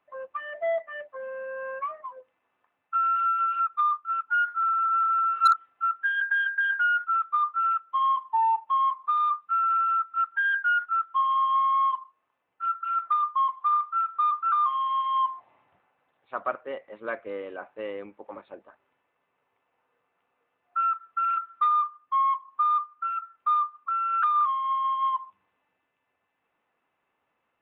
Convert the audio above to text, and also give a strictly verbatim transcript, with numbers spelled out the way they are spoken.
Esa parte es la que la hace un poco más alta.